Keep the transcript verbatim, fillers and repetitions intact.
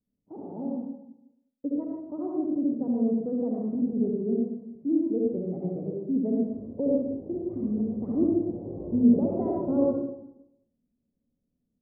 Äh, Ich habe vorsichtig über meine Schulter nach hinten gesehen. Schließlich bin ich eine Detektivin und ich kann mir stand, die Wetterfrau